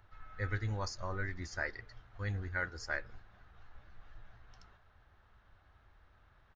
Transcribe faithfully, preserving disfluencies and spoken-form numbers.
Everything was already decided, when we heard the siren.